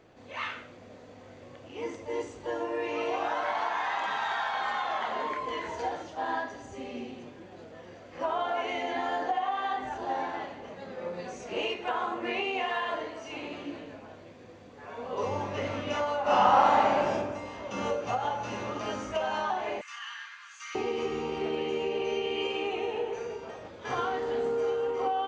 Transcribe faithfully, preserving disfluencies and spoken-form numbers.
Yeah. Is this the real? Is this just fantasy? Caught in a landslide, no escape from reality. Open your eyes, look up to the skies and see. I just